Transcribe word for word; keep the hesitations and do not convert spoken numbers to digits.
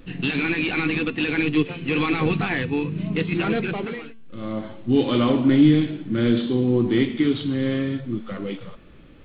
लगाने की अनाधिकृत बत्ती लगाने का जो जुर्माना होता है वो वो अलाउड नहीं है। मैं इसको देख के उसमें कार्रवाई करा